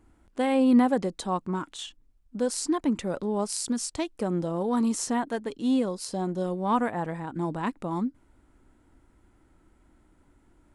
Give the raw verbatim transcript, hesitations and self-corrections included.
They never did talk much. The snapping turtle was mistaken, though, when he said that the eels and the water adder had no backbone.